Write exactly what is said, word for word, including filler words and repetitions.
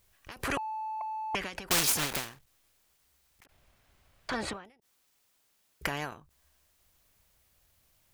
앞으로 가 되고 있습니다. 선수와는 가요.